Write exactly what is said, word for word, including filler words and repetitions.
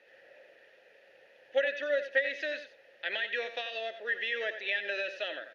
Put it through its paces. I might do a follow-up review at the end of the summer.